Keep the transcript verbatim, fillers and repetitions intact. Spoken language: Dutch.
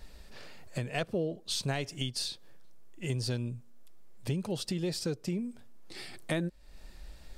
En Apple snijdt iets in zijn winkelstylisten team. En